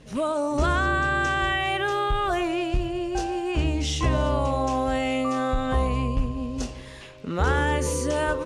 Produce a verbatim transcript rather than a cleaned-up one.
Well, idly showing me myself.